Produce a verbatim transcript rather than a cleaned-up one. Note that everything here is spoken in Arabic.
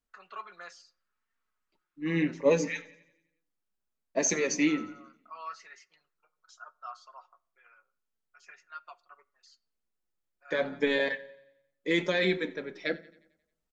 كان تراب الماس. امم كويس جدا. آسر ياسين. اه آه، آسر ياسين بس ابدع الصراحه. ب- آسر ياسين ابدع في تراب الماس. طب آه، ايه طيب انت بتحب